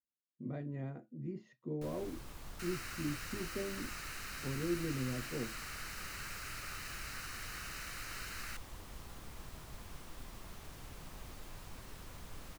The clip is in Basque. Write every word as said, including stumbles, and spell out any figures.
Baina disko hau utzi zuten oroimenerako.